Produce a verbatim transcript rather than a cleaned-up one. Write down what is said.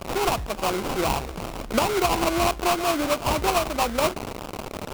Kurat sekali siang. Mudah-mudahan Allah promo juga pada waktu